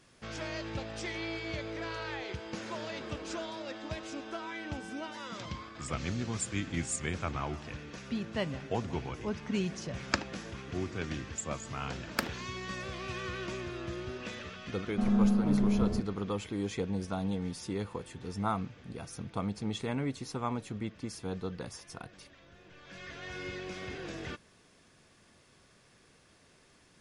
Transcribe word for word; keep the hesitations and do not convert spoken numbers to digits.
Četak čiji je kraj, koji to čovek večnu tajnu zna. Zanimljivosti iz sveta nauke. Pitanja, odgovori, otkrića, putevi saznanja. Dobro jutro, poštovani slušalci, dobrodošli u još jedno izdanje emisije Hoću da znam. Ja sam Tomica Mišljenović i sa vama ću biti sve do deset sati.